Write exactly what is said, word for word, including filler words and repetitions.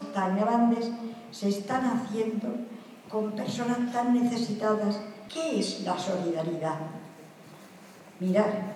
tan grandes se están haciendo con personas tan necesitadas. ¿Qué es la solidaridad? Mirad,